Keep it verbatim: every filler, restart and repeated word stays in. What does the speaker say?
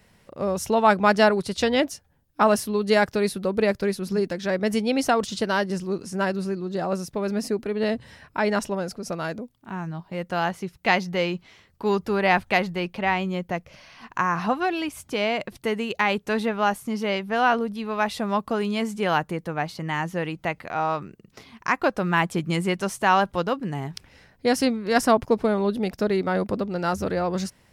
Slovák, Maďar, utečenec, ale sú ľudia, ktorí sú dobrí a ktorí sú zlí, takže aj medzi nimi sa určite nájde zlu, nájdu zlí ľudia, ale zase povedzme si úprimne, aj na Slovensku sa nájdu. Áno, je to asi v každej kultúre a v každej krajine. Tak. A hovorili ste vtedy aj to, že vlastne, že veľa ľudí vo vašom okolí nezdieľa tieto vaše názory, tak um, ako to máte dnes? Je to stále podobné? Ja, si, ja sa obklopujem ľuďmi, ktorí majú podobné názory, alebo že